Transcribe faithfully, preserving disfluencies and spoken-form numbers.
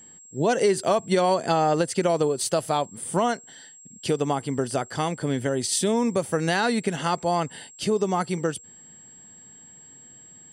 What is up, y'all? Uh, let's get all the stuff out front. kill the mockingbirds dot com coming very soon. But for now, you can hop on Kill the Mockingbirds.